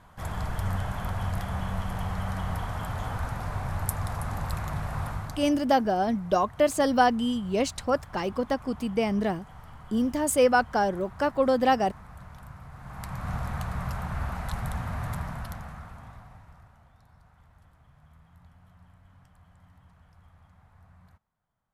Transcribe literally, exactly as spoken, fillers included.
ಕೇಂದ್ರದಾಗ doctor ಸಲ್ವಾಗಿ ಯಷ್ಟ್ ಹೊತ್ ಕಾಯ್ಕೋತ ಕೂತಿದ್ದೆ ಅಂದ್ರ ಇಂಥಾ ಸೇವಾಕ್ಕ ರೊಕ್ಕಾ ಕೊಡದ್ರಾಗ್ ಅರ್ಥ.